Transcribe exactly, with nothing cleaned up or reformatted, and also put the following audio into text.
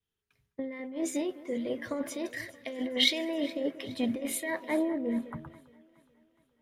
La musique de l'écran titre est le générique du dessin animé.